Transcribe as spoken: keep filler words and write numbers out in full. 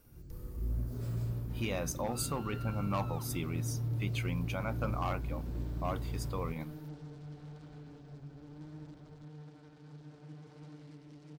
He has also written a novel series featuring Jonathan Argyll, art historian.